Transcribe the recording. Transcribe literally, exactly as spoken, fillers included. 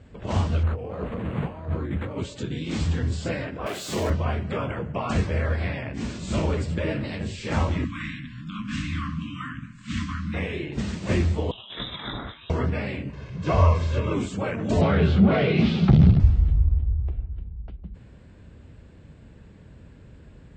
Upon the core from the Barbary coast to the eastern sand, by sword, by gun, or by bare hand, so it's been and shall be weighed. Though many are born, few are made, faithful remain, dogs to loose when war is waged.